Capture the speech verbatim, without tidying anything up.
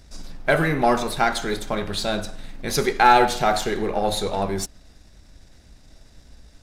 Every marginal tax rate is twenty percent, and so the average tax rate would also obviously